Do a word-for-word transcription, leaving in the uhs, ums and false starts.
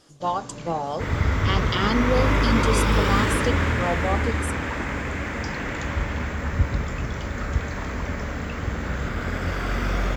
Bot Ball, an annual interscholastic robotics